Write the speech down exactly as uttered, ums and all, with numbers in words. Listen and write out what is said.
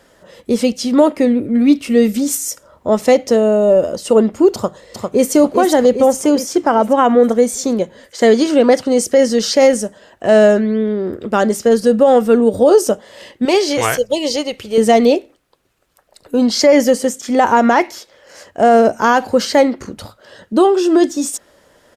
effectivement que lui tu le visses en fait euh, sur une poutre. Et c'est au quoi j'avais pensé aussi par rapport à mon dressing. Je t'avais dit que je voulais mettre une espèce de chaise, euh, bah, une espèce de banc en velours rose. Mais j'ai, ouais. c'est vrai que j'ai depuis des années une chaise de ce style-là hamac euh, à accrocher à une poutre. Donc je me dis,